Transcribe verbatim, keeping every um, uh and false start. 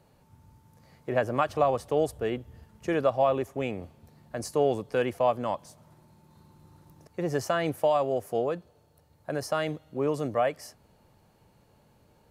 It has a much lower stall speed due to the high lift wing and stalls at thirty-five knots. It is the same firewall forward and the same wheels and brakes.